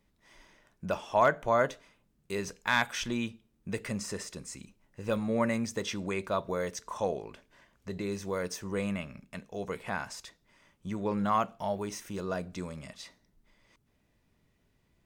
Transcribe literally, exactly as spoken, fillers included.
The hard part is actually the consistency. The mornings that you wake up where it's cold, the days where it's raining and overcast, you will not always feel like doing it.